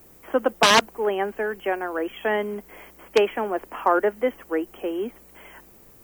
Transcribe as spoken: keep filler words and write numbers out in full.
So the Bob Glanzer generation station was part of this rate case.